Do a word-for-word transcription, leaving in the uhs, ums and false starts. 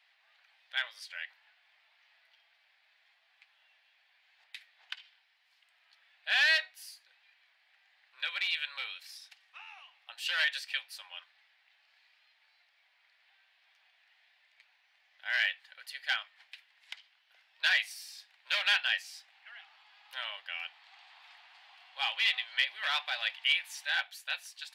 That was a strike. Heads! Nobody even moves. I'm sure I just killed someone. Alright, oh two count. Nice! No, not nice. Oh god. Wow, we didn't even make, we were out by like eight steps. That's just